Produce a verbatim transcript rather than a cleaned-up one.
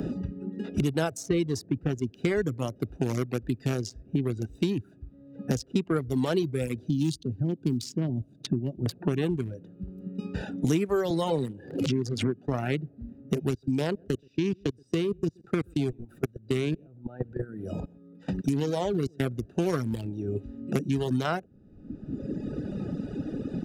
He did not say this because he cared about the poor, but because he was a thief. As keeper of the money bag, he used to help himself to what was put into it. "Leave her alone," Jesus replied. "It was meant that she should save this perfume for the day of my burial. You will always have the poor among you, but you will not